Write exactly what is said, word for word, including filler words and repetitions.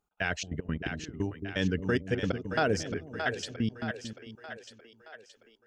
actually going to do. And the great thing about that is that actually, actually, actually, actually